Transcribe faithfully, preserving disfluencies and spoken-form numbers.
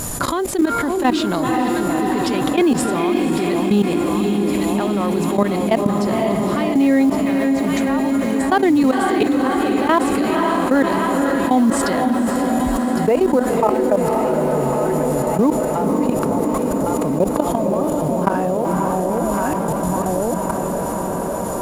Consummate professional who could take any song and give it meaning. Eleanor was born in Edmonton, pioneering parents who traveled from the southern U S A to Alaska, Alberta, and homesteads. They were part of a group of people from Oklahoma, Ohio,